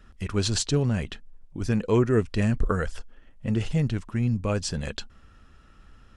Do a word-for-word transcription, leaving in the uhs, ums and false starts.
It was a still night, with an odor of damp earth and a hint of green buds in it.